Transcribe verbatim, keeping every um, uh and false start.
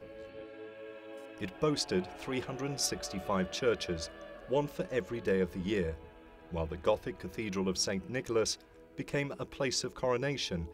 It boasted three hundred sixty-five churches, one for every day of the year, while the Gothic Cathedral of Saint Nicholas became a place of coronation